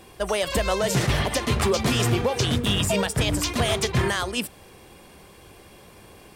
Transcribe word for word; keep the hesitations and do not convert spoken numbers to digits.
the way of demolition, attempting to appease me won't be easy. My stance is planned to deny leaf.